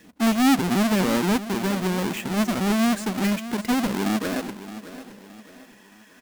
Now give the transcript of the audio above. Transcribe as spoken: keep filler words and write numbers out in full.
Behavior either are local regulations on the use of mashed potato in bread.